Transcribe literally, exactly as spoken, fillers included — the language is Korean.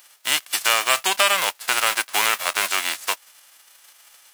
이 기자가 또 다른 업체들한테 돈을 받은 적이 있었